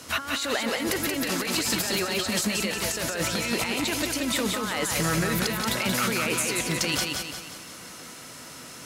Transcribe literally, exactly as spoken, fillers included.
Partial and independent registered valuation is needed so both you and your potential buyers can remove doubt and create certainty.